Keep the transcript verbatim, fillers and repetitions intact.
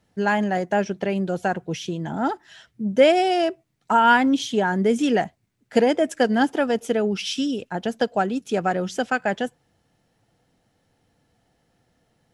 line la etajul trei în dosar cu șină de ani și ani de zile. Credeți că dumneavoastră veți reuși, această coaliție va reuși să facă această